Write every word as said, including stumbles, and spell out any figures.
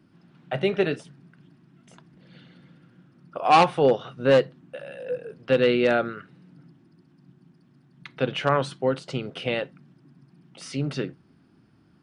I think that it's awful that uh, that a um, that a Toronto sports team can't seem to